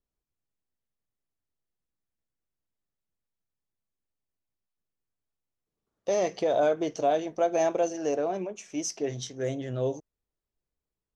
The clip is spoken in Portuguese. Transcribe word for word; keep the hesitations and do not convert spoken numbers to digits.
É que a arbitragem para ganhar Brasileirão é muito difícil que a gente ganhe de novo.